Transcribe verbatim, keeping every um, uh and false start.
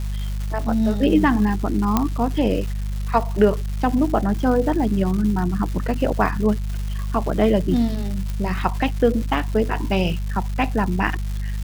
Và bọn tớ nghĩ rằng là bọn nó có thể học được trong lúc bọn nó chơi rất là nhiều hơn, mà mà học một cách hiệu quả luôn. Học ở đây là gì? Ừ. Là học cách tương tác với bạn bè, học cách làm bạn,